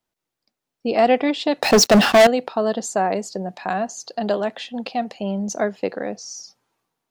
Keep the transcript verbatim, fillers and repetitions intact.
The editorship has been highly politicized in the past, and election campaigns are vigorous.